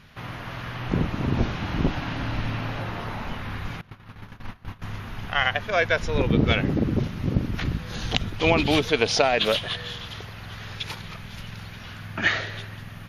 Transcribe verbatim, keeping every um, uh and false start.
Alright, I feel like that's a little bit better. The one blew through the side, but